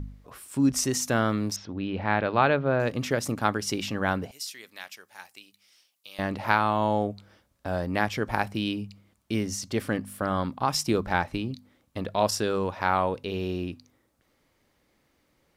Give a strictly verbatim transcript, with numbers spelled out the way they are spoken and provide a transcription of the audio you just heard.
food systems. We had a lot of uh, interesting conversation around the history of naturopathy and how uh, naturopathy is different from osteopathy, and also how a